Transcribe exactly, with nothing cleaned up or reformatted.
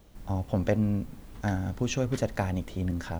อ๋อผมเป็นผู้ช่วยผู้จัดการอีกทีหนึ่งครับ